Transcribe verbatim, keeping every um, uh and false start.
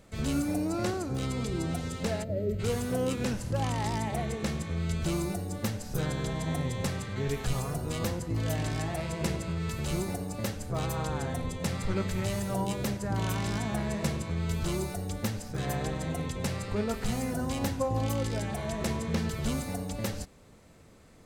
Quello che non mi dai, tu sei quello che non vorrei.